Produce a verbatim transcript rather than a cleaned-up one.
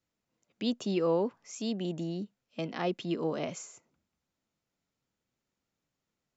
B T O C B D and I P O S